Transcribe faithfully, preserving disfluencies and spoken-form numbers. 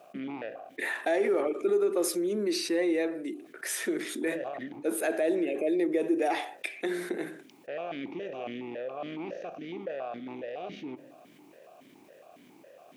ايوه قلت له ده تصميم مش شاي يا ابني، اقسم بالله. بس قتلني قتلني بجد ضحك.